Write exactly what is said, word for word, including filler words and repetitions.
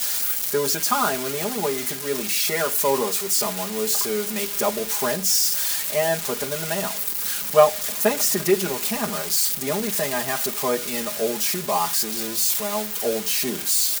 There was a time when the only way you could really share photos with someone was to make double prints and put them in the mail. Well, thanks to digital cameras, the only thing I have to put in old shoe boxes is, well, old shoes.